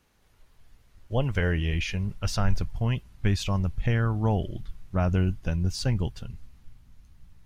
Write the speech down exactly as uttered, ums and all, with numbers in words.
One variation assigns a point based on the pair rolled, rather than the singleton.